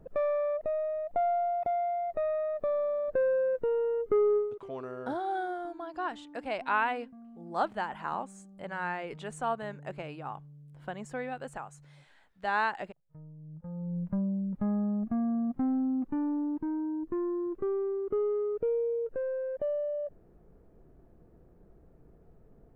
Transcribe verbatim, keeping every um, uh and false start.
The corner. Oh my gosh. Okay, I love that house, and I just saw them. Okay, y'all. Funny story about this house. That okay.